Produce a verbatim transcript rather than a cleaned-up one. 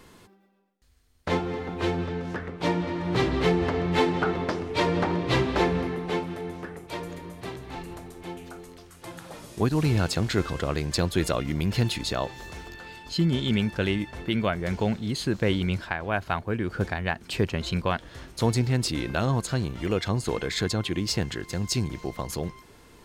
维多利亚强制口罩令将最早于明天取消。悉尼一名隔离宾馆员工疑似被一名海外返回旅客感染，确诊新冠。从今天起，南澳餐饮娱乐场所的社交距离限制将进一步放松。